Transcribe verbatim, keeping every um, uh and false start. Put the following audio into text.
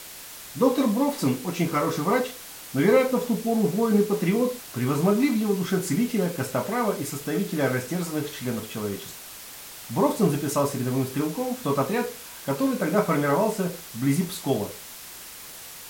Доктор Бровцин очень хороший врач, но, вероятно, в ту пору воин и патриот превозмогли в его душе целителя, костоправа и составителя растерзанных членов человечества. Бровцин записался рядовым стрелком в тот отряд, который тогда формировался вблизи Пскова.